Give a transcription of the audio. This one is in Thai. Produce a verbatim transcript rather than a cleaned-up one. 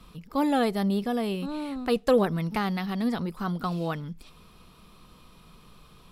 ก็เลยตอนนี้ก็เลยไปตรวจเหมือนกันนะคะเนื่องจากมีความกังวล